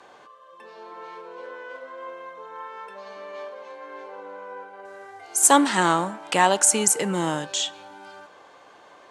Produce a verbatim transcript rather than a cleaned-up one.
Somehow, galaxies emerge.